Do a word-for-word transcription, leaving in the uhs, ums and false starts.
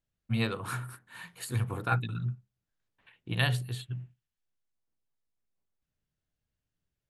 Miedo, que es lo importante, ¿no? Y nada, es, es-